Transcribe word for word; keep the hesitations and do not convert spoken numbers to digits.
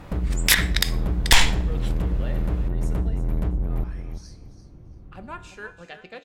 Recently? Nice. I'm not sure. Like, I think I